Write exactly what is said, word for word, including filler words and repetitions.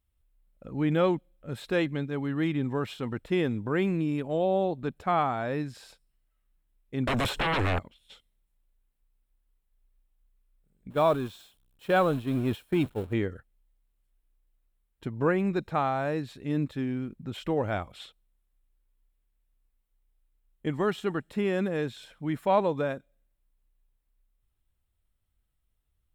we note a statement that we read in verse number ten, bring ye all the tithes into the storehouse. God is challenging his people here to bring the tithes into the storehouse. In verse number ten, as we follow that